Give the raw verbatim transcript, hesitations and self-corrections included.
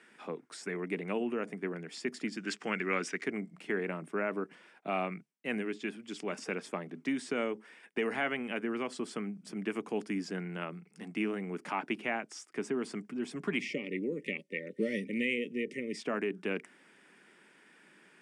hoax. They were getting older. I think they were in their sixties at this point. They realized they couldn't carry it on forever. Um, and there was just, just less satisfying to do so. They were having, uh, there was also some some difficulties in um, in dealing with copycats because there was some, there's some pretty shoddy work out there. Right. And they, they apparently started uh,